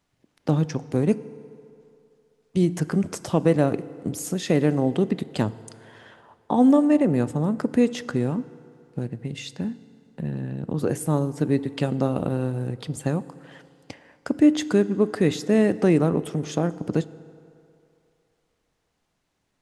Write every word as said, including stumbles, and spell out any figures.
Daha çok böyle bir takım tabelası şeylerin olduğu bir dükkan. Anlam veremiyor falan, kapıya çıkıyor. Böyle bir işte. Ee, o esnada tabii dükkanda e, kimse yok. Kapıya çıkıyor, bir bakıyor işte dayılar oturmuşlar kapıda